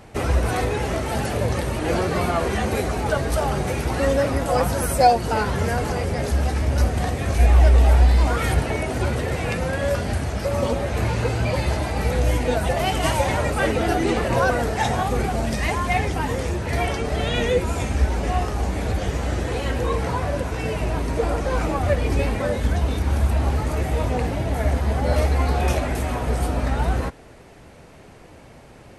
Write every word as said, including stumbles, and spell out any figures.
Your voice is so hot.